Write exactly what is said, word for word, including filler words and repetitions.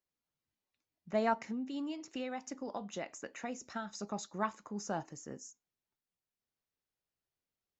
They are convenient theoretical objects that trace paths across graphical surfaces.